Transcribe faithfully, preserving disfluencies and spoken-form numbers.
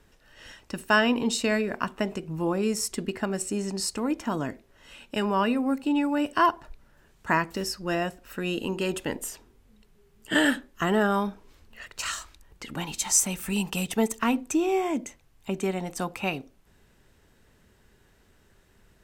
to find and share your authentic voice, to become a seasoned storyteller. And while you're working your way up, practice with free engagements. I know. Did Wendy just say free engagements? I did. I did, and it's okay.